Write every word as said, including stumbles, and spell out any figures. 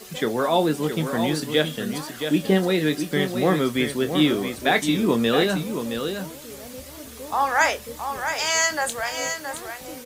We're always looking for new suggestions. We can't wait to experience more movies with you. Back to you, Amelia. All right, all right. And that's right. And that's right.